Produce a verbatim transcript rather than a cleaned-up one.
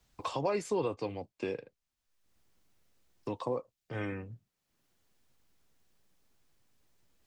かわいそうだと思って、そう、かわい、うん。